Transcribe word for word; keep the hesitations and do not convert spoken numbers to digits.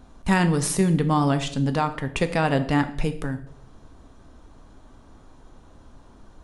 can was soon demolished, and the doctor took out a damp paper.